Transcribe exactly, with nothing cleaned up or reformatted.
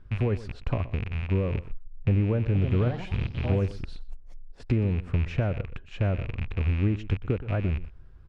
voices talking in the grove, and he went in the direction of the voices, stealing from shadow to shadow until he reached a good hiding